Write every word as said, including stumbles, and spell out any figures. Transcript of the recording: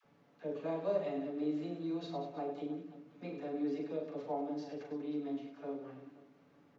The clever and amazing use of lighting made the musical performance a truly magical one.